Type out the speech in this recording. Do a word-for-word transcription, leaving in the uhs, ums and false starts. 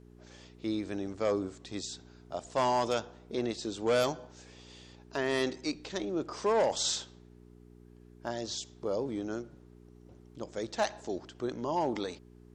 He even involved his uh, father in it as well. And it came across as, well, you know, not very tactful, to put it mildly.